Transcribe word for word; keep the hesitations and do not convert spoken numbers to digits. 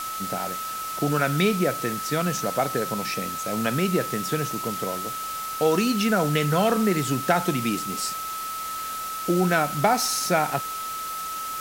con una media attenzione sulla parte della conoscenza e una media attenzione sul controllo, origina un enorme risultato di business. Una bassa